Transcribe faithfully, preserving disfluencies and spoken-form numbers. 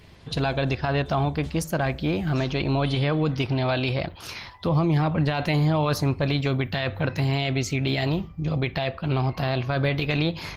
चलाकर दिखा देता हूँ कि किस तरह की हमें जो इमोजी है वो दिखने वाली है। तो हम यहाँ पर जाते हैं और सिंपली जो भी टाइप करते हैं ए बी सी डी, यानी जो भी टाइप करना होता है अल्फ़ाबेटिकली,